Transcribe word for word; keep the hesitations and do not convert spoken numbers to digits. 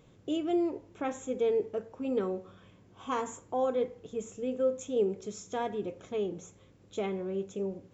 Even President Aquino has ordered his legal team to study the claims, generating